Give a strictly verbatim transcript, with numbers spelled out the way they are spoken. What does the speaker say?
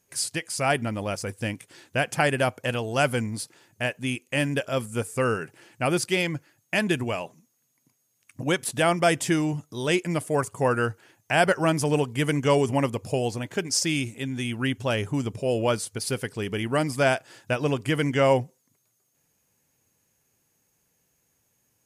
stick side nonetheless, I think. That tied it up at elevens at the end of the third. Now, this game ended well. Whips down by two late in the fourth quarter. Abbott runs a little give and go with one of the poles, and I couldn't see in the replay who the pole was specifically, but he runs that that little give and go.